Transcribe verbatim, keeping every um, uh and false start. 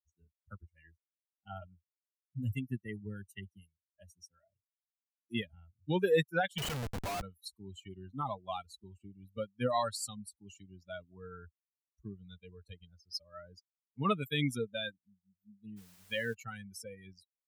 the perpetrators. Um, and I think that they were taking S S R I. Yeah. Um, well, it's actually shown with a lot of school shooters. Not a lot of school shooters, but there are some school shooters that were proven that they were taking S S R Is. One of the things that, that you know, they're trying to say is